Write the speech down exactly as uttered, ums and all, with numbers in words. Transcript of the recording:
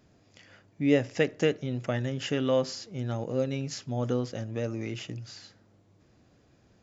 we have factored in financial loss in our earnings models and valuations